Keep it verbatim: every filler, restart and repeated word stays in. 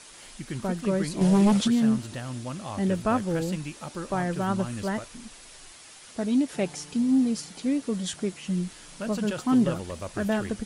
You can but quickly bring all the upper sounds down one octave by pressing the upper octave minus button. But in effect, Steen lays satirical description Let's of her conduct the about three. the